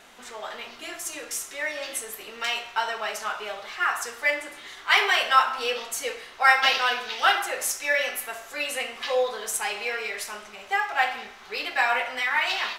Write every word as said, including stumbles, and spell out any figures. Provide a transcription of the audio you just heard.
and it gives you experiences that you might otherwise not be able to have. So for instance, I might not be able to, or I might not even want to experience the freezing cold of Siberia or something like that, but I can read about it and there I am.